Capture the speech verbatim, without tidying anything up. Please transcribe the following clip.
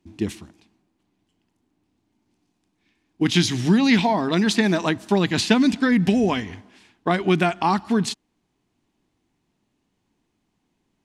different. Which is really hard. Understand that, like for like a seventh grade boy, right, with that awkward